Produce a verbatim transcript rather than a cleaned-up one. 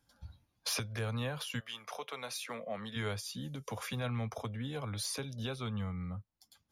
Cette dernière subit une protonation en milieu acide pour finalement produire le sel diazonium.